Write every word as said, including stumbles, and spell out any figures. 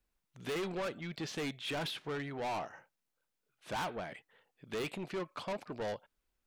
They want you to stay just where you are. That way, they can feel comfortable